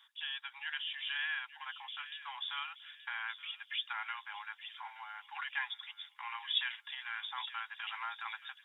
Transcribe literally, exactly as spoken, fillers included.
qui est devenu le sujet pour la console qui console. Euh, puis depuis ce temps-là, ben, on lève les fonds pour le camp esprit. On a aussi ajouté le centre d'hébergement alternatif.